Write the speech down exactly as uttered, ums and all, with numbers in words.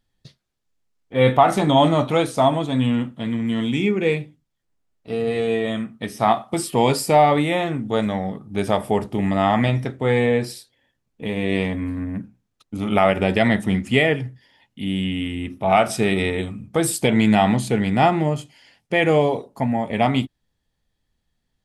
Eh, parce, no, nosotros estábamos en, uni- en unión libre. Eh, está, pues todo está bien. Bueno, desafortunadamente, pues em, la verdad ya me fui infiel. Y parce, pues terminamos, terminamos. Pero como era mi